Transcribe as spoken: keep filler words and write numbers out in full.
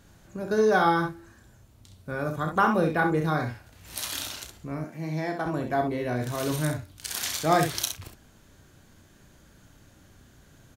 nó cứ uh, khoảng tám mươi trăm vậy thôi, nó hé hé tám mươi trăm vậy rồi thôi luôn ha. Rồi